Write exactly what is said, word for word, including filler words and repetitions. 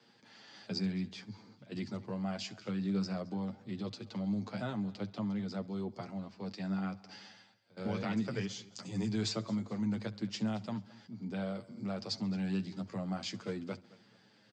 Ezért így egyik napról a másikra így igazából így ott hagytam a munkát. Nem ott hagytam, mert igazából jó pár hónap volt ilyen át. Volt átfedés? Ilyen, ilyen időszak, amikor mind a kettőt csináltam, de lehet azt mondani, hogy egyik napról a másikra így vett.